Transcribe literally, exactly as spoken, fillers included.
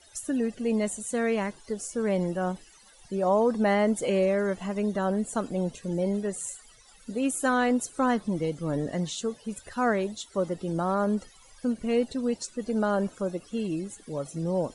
absolutely necessary act of surrender, the old man's air of having done something tremendous. These signs frightened Edwin and shook his courage, for the demand, compared to which the demand for the keys was naught.